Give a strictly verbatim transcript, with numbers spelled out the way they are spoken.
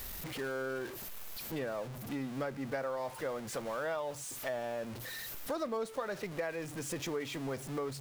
if you're, you know, you might be better off going somewhere else. And for the most part, I think that is the situation with most